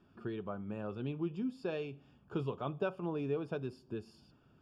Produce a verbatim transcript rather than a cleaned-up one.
created by males. I mean, would you say, because look, I'm definitely, they always had this, this